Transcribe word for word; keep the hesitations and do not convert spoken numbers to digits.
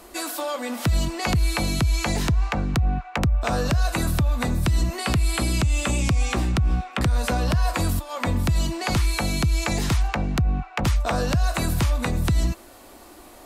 You for infinity, I love you for infinity, 'cause I love you for infinity, I love you for infinity.